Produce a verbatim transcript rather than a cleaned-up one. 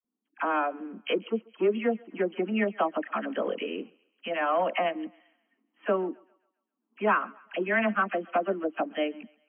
um, it just gives your, you're giving yourself accountability, you know? And so, yeah, a year and a half I struggled with something.